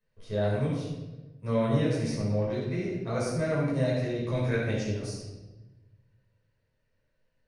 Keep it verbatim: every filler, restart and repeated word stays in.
Tiahnuť? No nie v zmysle modlitby, ale smerom k nejakej konkrétnej činnosti.